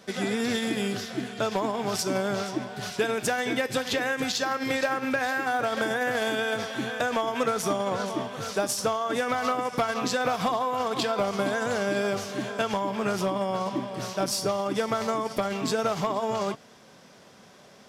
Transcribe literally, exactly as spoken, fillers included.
امام حسین دلتنگ تو که میشم میرم به حرمه امام رضا دستای منو پنجره ها کرمه امام رضا دستای منو پنجره ها